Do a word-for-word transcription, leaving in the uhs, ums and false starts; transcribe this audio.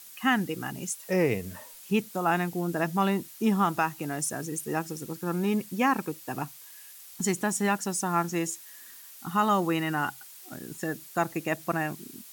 Candymanista? En. Hittolainen kuuntele. Mä olin ihan pähkinöissään siis jaksossa, koska se on niin järkyttävä. Siis tässä jaksossahan siis Halloweenina se Tarkki Kepponen